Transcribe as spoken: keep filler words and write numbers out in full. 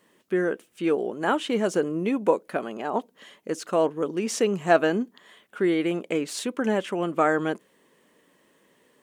Spirit Fuel. Now she has a new book coming out. It's called Releasing Heaven, Creating a Supernatural Environment.